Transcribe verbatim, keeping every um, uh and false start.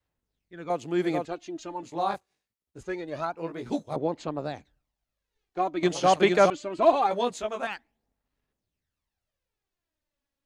You know, God's moving and touching someone's life. The thing in your heart ought to be, oh, I want some of that. God begins to speak over someone, oh, I want some of that.